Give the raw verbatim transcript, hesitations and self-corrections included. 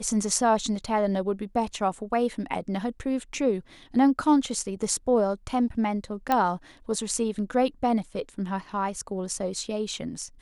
Alison's assertion that Eleanor would be better off away from Edna had proved true, and unconsciously the spoiled, temperamental girl was receiving great benefit from her high school associations.